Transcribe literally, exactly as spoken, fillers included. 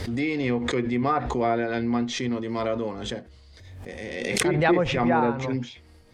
Dini o che Di Marco al, al mancino di Maradona, cioè eh, andiamoci piano. Raggiungi...